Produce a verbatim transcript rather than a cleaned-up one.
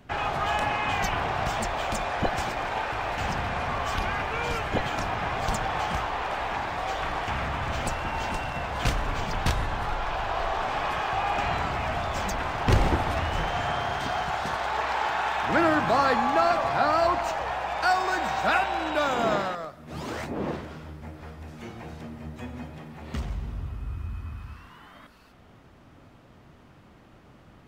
Winner by knockout, Alexander!